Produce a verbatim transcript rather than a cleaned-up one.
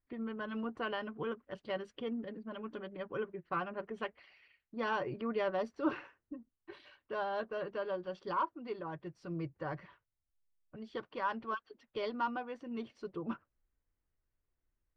bin mit meiner Mutter allein auf Urlaub, als kleines Kind, dann ist meine Mutter mit mir auf Urlaub gefahren und hat gesagt, ja, Julia, weißt du, da, da, da, da schlafen die Leute zum Mittag. Und ich habe geantwortet, gell, Mama, wir sind nicht so dumm.